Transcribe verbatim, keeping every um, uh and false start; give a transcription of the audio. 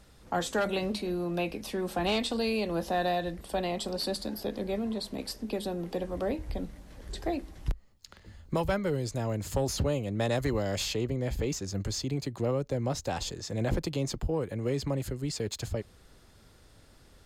are struggling to make it through financially, and with that added financial assistance that they're given, just makes gives them a bit of a break, and it's great. Movember is now in full swing, and men everywhere are shaving their faces and proceeding to grow out their mustaches in an effort to gain support and raise money for research to fight